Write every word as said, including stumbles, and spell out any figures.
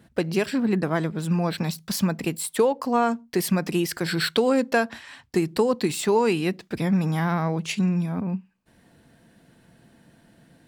поддерживали, давали возможность посмотреть стекла. Ты смотри и скажи, что это, ты то, ты сё. И это прям меня очень